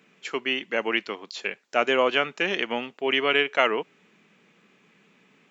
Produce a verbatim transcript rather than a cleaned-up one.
ছবি ব্যবহৃত হচ্ছে তাদের অজান্তে এবং পরিবারের কারো